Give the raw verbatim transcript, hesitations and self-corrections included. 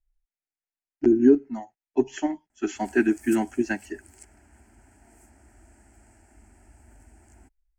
Le lieutenant Hobson se sentait de plus en plus inquiet.